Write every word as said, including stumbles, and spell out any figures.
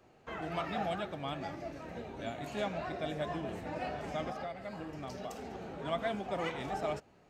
Umat ini maunya kemana? Ya, itu yang mau kita lihat dulu. Sampai sekarang kan belum nampak. Nah, makanya Mukerwil ini salah